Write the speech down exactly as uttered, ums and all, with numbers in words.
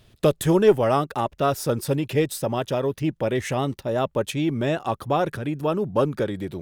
તથ્યોને વળાંક આપતા સનસનીખેજ સમાચારોથી પરેશાન થયા પછી મેં અખબાર ખરીદવાનું બંધ કરી દીધું.